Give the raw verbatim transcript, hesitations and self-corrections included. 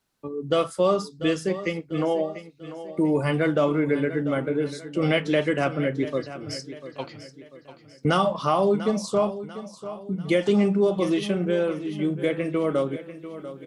The first basic thing to know to handle dowry related matter is to not let it happen at the first place. Okay. Now, how you can stop getting into a position where you get into a dowry?